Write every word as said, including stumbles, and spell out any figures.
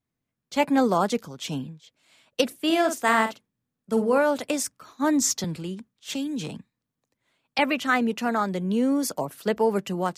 technological change. It feels that the world is constantly changing. Every time you turn on the news or flip over to watch